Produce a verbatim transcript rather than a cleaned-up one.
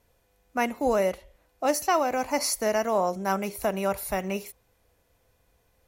Mae'n hwyr, oes llawer o rhestr ar ôl na wnaethon ni orffen neithiwr.